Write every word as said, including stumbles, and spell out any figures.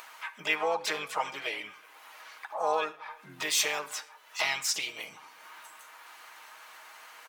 They walked in from the lane, all disheveled and steaming.